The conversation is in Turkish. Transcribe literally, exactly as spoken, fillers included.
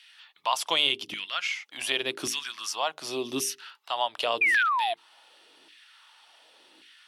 Baskonya'ya gidiyorlar. Üzerinde Kızıl Yıldız var. Kızıl Yıldız tamam kağıt üzerinde